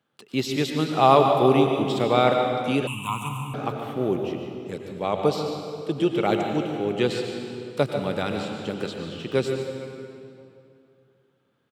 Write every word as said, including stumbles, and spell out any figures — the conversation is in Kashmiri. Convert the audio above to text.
عیسویس منٛز آو غوری گُڈۍ سوار تیٖر اندازن ہُنٛد اکھ فوج ہٮ۪تھ واپس تہٕ دِیُت راجپوت فوجس تتھ مٲدانس جنگس منٛز شکست۔